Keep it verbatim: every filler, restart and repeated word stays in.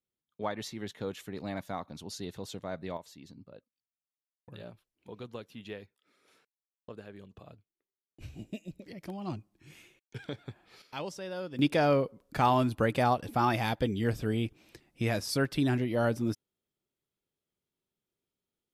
wide receivers coach for the Atlanta Falcons. We'll see if he'll survive the offseason. But yeah, well, good luck, T J. Love to have you on the pod. Yeah, come on on. I will say, though, the Nico Collins breakout, it finally happened year three. He has thirteen hundred yards in the